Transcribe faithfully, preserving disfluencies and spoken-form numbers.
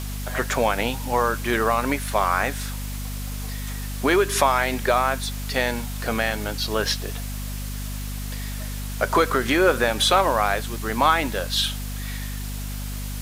chapter twenty or Deuteronomy five, we would find God's Ten Commandments listed. A quick review of them summarized would remind us